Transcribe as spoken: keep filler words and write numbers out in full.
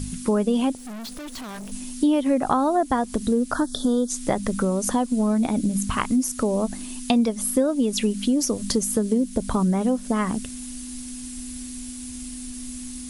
Before they had finished their talk, he had heard all about the blue cockades that the girls had worn at Miss Patten's school and of Sylvia's refusal to salute the Palmetto flag.